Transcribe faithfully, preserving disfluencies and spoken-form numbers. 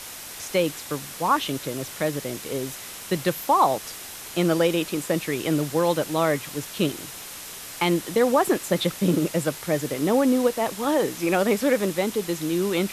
stakes for Washington as president is the default in the late eighteenth century in the world at large was king. And there wasn't such a thing as a president. No one knew what that was. You know, they sort of invented this new